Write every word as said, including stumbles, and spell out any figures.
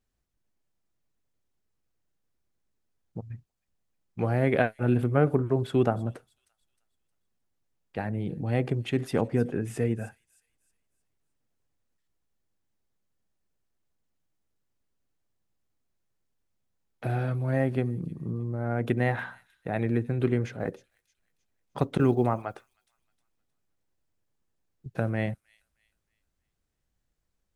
مهاجم، انا اللي في دماغي كلهم سود عامة. يعني مهاجم تشيلسي ابيض ازاي ده؟ آه مهاجم. آه، جناح، يعني الاتنين دول يمشوا عادي. خط الهجوم عامة. تمام.